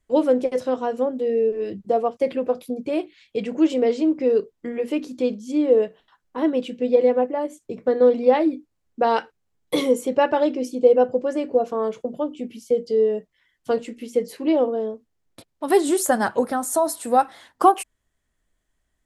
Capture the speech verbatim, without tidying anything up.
gros vingt-quatre heures avant de d'avoir peut-être l'opportunité. Et du coup, j'imagine que le fait qu'il t'ait dit euh, ah, mais tu peux y aller à ma place et que maintenant il y aille, bah, c'est pas pareil que s'il t'avait pas proposé, quoi. Enfin, je comprends que tu puisses être, euh, enfin, que tu puisses être saoulé en vrai, hein. En fait, juste, ça n'a aucun sens, tu vois. Quand